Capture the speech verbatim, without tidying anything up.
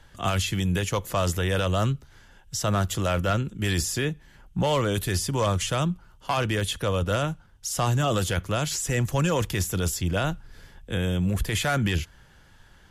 arşivinde çok fazla yer alan sanatçılardan birisi. Mor ve Ötesi bu akşam Harbiye Açık Hava'da sahne alacaklar. Senfoni orkestrasıyla e, muhteşem bir